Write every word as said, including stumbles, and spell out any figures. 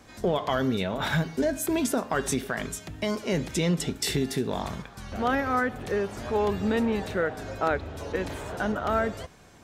Or our meal. Let's make some artsy friends. And it didn't take too, too long. My art is called miniature art. It's an art